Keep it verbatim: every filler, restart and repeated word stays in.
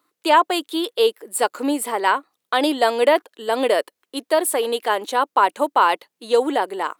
त्यापैकी एक जखमी झाला आणि लंगडत लंगडत इतर सैनिकांच्या पाठोपाठ येऊ लागला.